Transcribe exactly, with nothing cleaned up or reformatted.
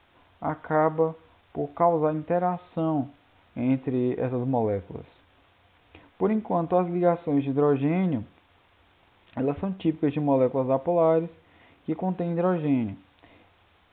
acaba por causar interação entre essas moléculas. Por enquanto, as ligações de hidrogênio elas são típicas de moléculas apolares que contêm hidrogênio.